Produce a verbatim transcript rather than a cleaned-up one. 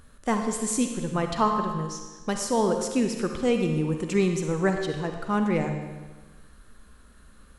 That is the secret of my talkativeness, my sole excuse for plaguing you with the dreams of a wretched hypochondriac.